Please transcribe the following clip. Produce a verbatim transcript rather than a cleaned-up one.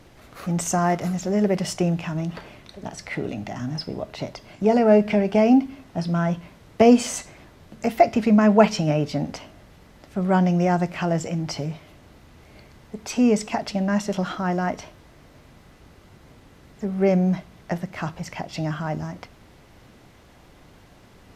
inside, and there's a little bit of steam coming, but that's cooling down as we watch it. Yellow ochre again as my base, effectively my wetting agent for running the other colours into. The tea is catching a nice little highlight. The rim of the cup is catching a highlight.